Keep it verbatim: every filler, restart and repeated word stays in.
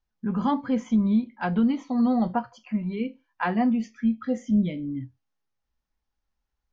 Le Grand Pressigny a donné son nom en particulier à l'industrie pressinienne.